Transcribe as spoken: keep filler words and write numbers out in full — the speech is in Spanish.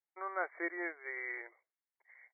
una serie de